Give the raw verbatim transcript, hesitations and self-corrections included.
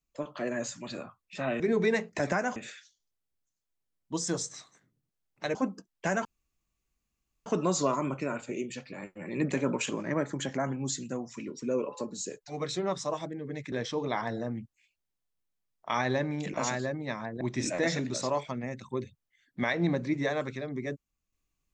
اتوقع ايه هيحصل الماتش ده، مش عارف. بيني وبينك تعال تعال ناخد. بص يا اسطى، انا خد تعال ناخد نظره عامه كده على الفريقين بشكل عام، يعني نبدا كده ببرشلونه، ايه رايك فيهم بشكل عام الموسم ده وفي وفي دوري الابطال بالذات؟ هو برشلونه بصراحه بيني وبينك كده شغل عالمي عالمي للاسف. عالمي عالمي، للاسف وتستاهل للاسف. بصراحه ان هي تاخدها. مع اني مدريدي انا بكلام بجد،